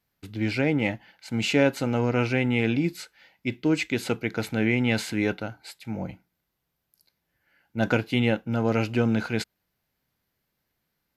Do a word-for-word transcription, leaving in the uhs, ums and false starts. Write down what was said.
движения смещается на выражение лиц и точки соприкосновения света с тьмой. На картине новорожденный Христос